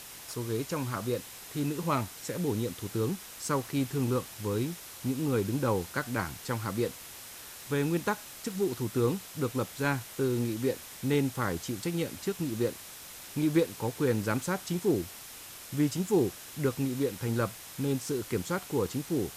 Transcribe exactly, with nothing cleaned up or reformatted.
số ghế trong Hạ viện thì nữ hoàng sẽ bổ nhiệm thủ tướng sau khi thương lượng với những người đứng đầu các đảng trong Hạ viện. Về nguyên tắc, chức vụ thủ tướng được lập ra từ nghị viện nên phải chịu trách nhiệm trước nghị viện. Nghị viện có quyền giám sát chính phủ. Vì chính phủ được nghị viện thành lập nên sự kiểm soát của chính phủ